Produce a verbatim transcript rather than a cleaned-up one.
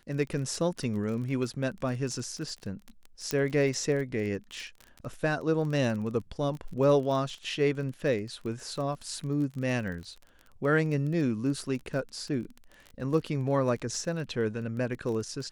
In the consulting room he was met by his assistant, Sergei Sergeyitch, a fat little man with a plump, well-washed, shaven face with soft, smooth manners, wearing a new, loosely cut suit, and looking more like a senator than a medical assistant.